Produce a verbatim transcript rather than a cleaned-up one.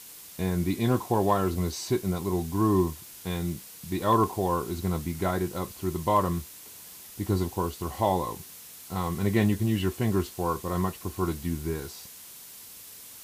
and the inner core wire is going to sit in that little groove, and the outer core is going to be guided up through the bottom because, of course, they're hollow. Um, and again, you can use your fingers for it, but I much prefer to do this.